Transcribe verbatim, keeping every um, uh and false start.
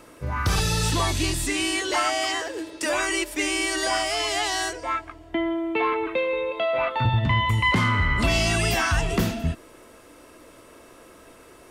Smoky ceiling, dirty feeling. Weary eyed.